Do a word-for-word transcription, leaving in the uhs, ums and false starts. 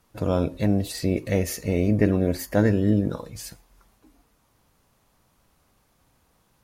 È affiliato al N C S A dell'Università dell'Illinois.